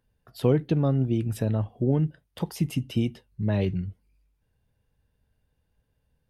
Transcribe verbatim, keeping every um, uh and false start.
Sollte man wegen seiner hohen Toxizität meiden.